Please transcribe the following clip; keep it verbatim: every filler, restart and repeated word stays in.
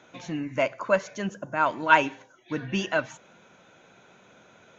that questions about life would be of